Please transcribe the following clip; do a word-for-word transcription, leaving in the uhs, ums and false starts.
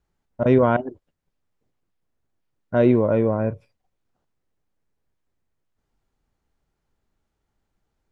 ايوه عارف. ايوه ايوه عارف.